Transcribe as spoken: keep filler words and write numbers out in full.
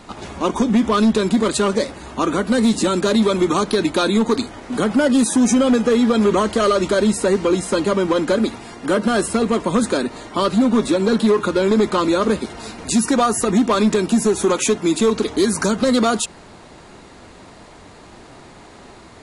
और खुद भी पानी टंकी पर चढ़ गए और घटना की जानकारी वन विभाग के अधिकारियों को दी। घटना की सूचना मिलते ही वन विभाग के आला अधिकारी सहित बड़ी संख्या में वन कर्मी घटना स्थल पर पहुंचकर हाथियों को जंगल की ओर खदेड़ने में कामयाब रहे, जिसके बाद सभी पानी टंकी से सुरक्षित नीचे उतरे। इस घटना के बाद